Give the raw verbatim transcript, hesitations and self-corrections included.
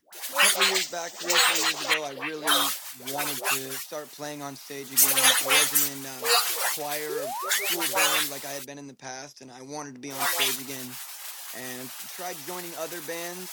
a couple years back, three or four years ago, I really wanted to start playing on stage again. I wasn't in uh, choir or school band like I had been in the past, and I wanted to be on stage again. And tried joining other bands,